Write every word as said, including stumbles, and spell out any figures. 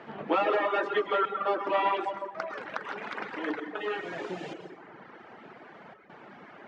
Well done, let's give them an applause.